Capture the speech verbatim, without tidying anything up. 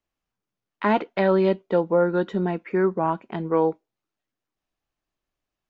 Add Elliot Delbergo to my Pure Rock and Roll